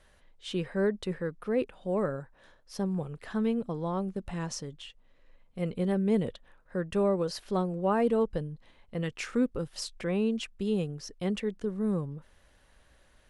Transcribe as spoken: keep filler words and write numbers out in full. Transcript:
she heard to her great horror someone coming along the passage, and in a minute her door was flung wide open, and a troop of strange beings entered the room.